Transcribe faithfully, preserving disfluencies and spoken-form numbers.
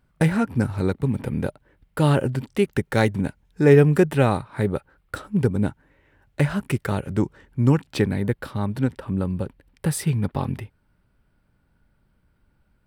ꯑꯩꯍꯥꯛꯅ ꯍꯜꯂꯛꯄ ꯃꯇꯝꯗ ꯀꯥꯔ ꯑꯗꯨ ꯇꯦꯛꯇ-ꯀꯥꯏꯗꯅ ꯂꯩꯔꯝꯒꯗ꯭ꯔꯥ ꯍꯥꯏꯕ ꯈꯪꯗꯕꯅ ꯑꯩꯍꯥꯛꯀꯤ ꯀꯥꯔ ꯑꯗꯨ ꯅꯣꯔꯊ ꯆꯦꯟꯅꯥꯏꯗ ꯈꯥꯝꯗꯨꯅ ꯊꯝꯂꯝꯕ ꯇꯁꯦꯡꯅ ꯄꯥꯝꯗꯦ ꯫